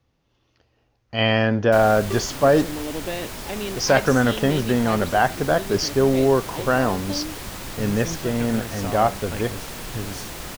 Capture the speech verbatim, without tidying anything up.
And uh, despite a little bit. I mean, the Sacramento Kings being on a back-to-back, they still wore crowns in this game and got the victory.